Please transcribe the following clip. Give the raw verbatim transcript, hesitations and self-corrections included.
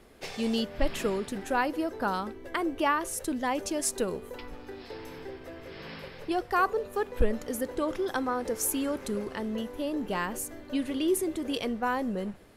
You need petrol to drive your car and gas to light your stove. Your carbon footprint is the total amount of C O two and methane gas you release into the environment